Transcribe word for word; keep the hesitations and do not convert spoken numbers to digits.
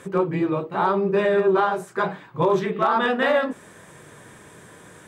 To bilo tam, gde laska goži plamenem.